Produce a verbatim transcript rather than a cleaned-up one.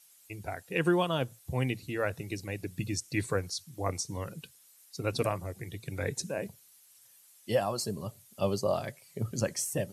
impact. Everyone I've pointed here, I think, has made the biggest difference once learned. So that's what I'm hoping to convey today. Yeah, I was similar. I was like, it was like seven